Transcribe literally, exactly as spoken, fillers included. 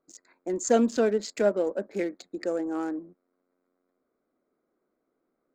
and some sort of struggle appeared to be going on.